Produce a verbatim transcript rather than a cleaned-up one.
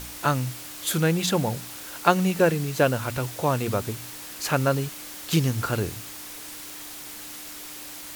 आं सुनायनि समाव आंनि गारिनि जानो हाथाव खहानि बागै साननानै गिनो ओंखारो।